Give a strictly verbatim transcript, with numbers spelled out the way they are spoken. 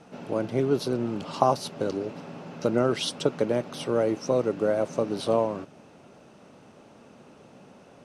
When he was in hospital, the nurse took an X-ray photograph of his arm.